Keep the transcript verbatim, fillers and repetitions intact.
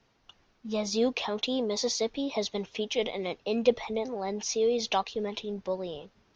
Yazoo County, Mississippi has been featured in an independent lens series documenting bullying.